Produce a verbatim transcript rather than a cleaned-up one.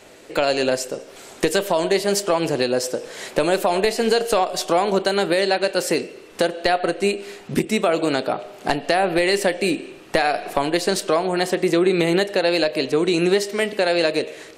कळालेलं असतं, त्याचं foundation strong झालेलं असतं. त्यामुळे फाउंडेशन जर स्ट्रॉंग होताना वेळ लागत असेल तर त्याप्रती भीती बाळगू नका. आणि त्या वेळेसाठी, त्या फाउंडेशन स्ट्रॉंग होण्यासाठी जेवढी मेहनत करावी लागेल, जेवढी इन्व्हेस्टमेंट करावी लागेल